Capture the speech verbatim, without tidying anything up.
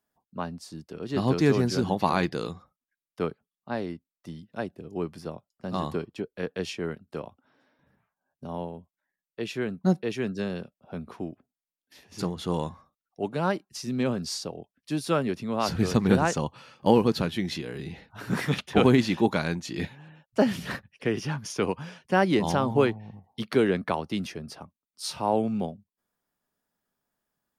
蛮值得。而且然后第二天是红发艾德，对，艾迪艾德我也不知道，但是对，嗯、就 Ed Sheeran 对吧、啊？然后 Ed Sheeran 那 Ed Sheeran 真的很酷，怎么说？我跟他其实没有很熟，就是虽然有听过他的歌，所以没有很熟，偶尔会传讯息而已，不会一起过感恩节。但可以这样说，但他演唱会一个人搞定全场，哦、超猛。